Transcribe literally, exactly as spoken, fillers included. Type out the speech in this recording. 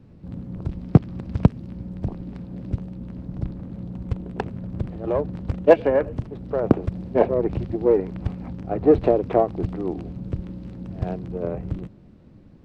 Hello? Yes, Ed? Mister President, yes. Sorry to keep you waiting. I just had a talk with Drew, and uh, he